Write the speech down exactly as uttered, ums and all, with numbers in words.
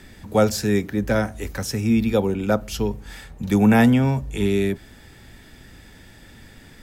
cual se decreta escasez hídrica por el lapso de un año. Eh,